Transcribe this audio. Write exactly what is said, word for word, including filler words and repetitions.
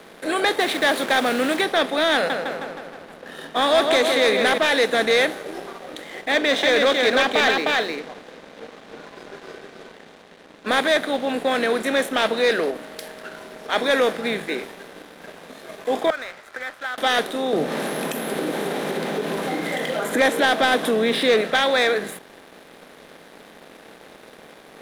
Nous mettons chita sous caméra, nous nous guettons prendre. Oh, ok chérie, n'a pas attendez. Eh bien chérie, ok, n'a pas. Ma vais écrire pour me connaître, ou dis-moi si ma brelo. Ma brelo privé. Vous connaissez, stress là partout. Stress là partout, oui chérie, pas ouais.